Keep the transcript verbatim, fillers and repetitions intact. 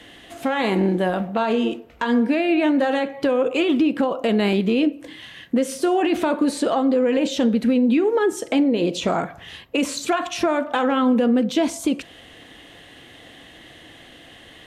Friend by Hungarian director Ildikó Eneidi, the story focuses on the relation between humans and nature. It's structured around a majestic